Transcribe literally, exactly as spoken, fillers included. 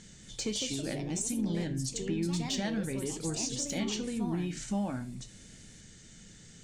tissue, and missing limbs to be regenerated or substantially reformed.